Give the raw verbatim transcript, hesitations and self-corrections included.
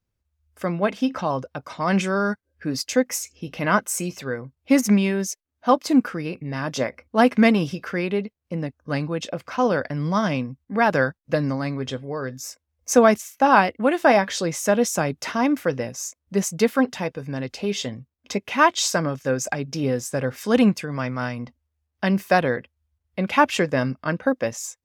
from what he called a conjurer whose tricks he cannot see through. His muse helped him create magic. Like many, he created in the language of color and line rather than the language of words. So I thought, what if I actually set aside time for this, this different type of meditation, to catch some of those ideas that are flitting through my mind, unfettered, and capture them on purpose.